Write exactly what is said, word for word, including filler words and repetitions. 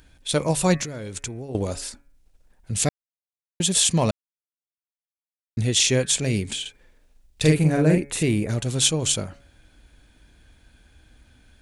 So off I drove to Walworth, and found Joseph Smollett in his shirt sleeves, taking a late tea out of a saucer.